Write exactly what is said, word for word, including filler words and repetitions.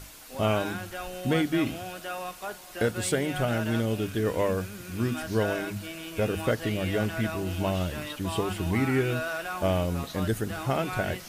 Um, maybe. At the same time, we know that there are roots growing that are affecting our young people's minds through social media um, and different contact